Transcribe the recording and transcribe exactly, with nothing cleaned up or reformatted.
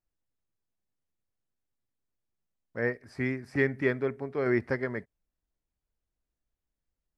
Eh, sí, sí entiendo el punto de vista que me